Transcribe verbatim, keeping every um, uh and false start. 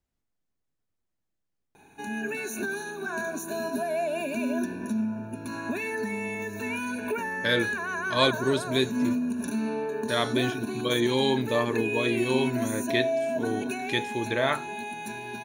There is no one's to blame. We live in crime. حلو. اه البروس بليت دي تلعب بنش باي يوم ظهره وباي يوم كتف وكتف ودراع